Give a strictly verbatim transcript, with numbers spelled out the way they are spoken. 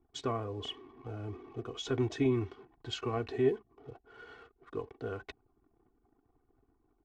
styles. Um, we've got seventeen described here. Uh, we've got uh,